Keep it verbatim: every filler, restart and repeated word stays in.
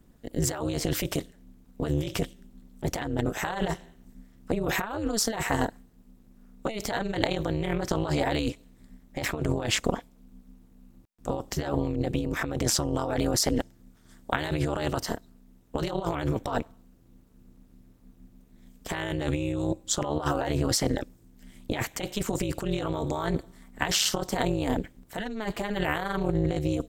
زاوية الفكر والذكر، يتأمل حاله ويحاول إصلاحها، ويتأمل أيضا نعمة الله عليه فيحمده ويشكره. فاقتداء من النبي محمد صلى الله عليه وسلم. وعن أبي هريرة رضي الله عنه قال: كان النبي صلى الله عليه وسلم يعتكف في كل رمضان عشرة أيام، فلما كان العام الذي